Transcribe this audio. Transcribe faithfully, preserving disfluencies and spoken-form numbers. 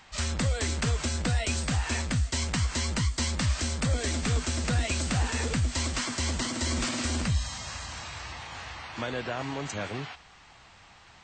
Meine Damen und Herren,